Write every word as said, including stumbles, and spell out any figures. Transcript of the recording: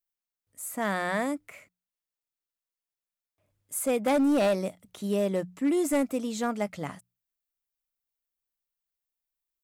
cinq. C'est Daniel qui est le plus intelligent de la classe.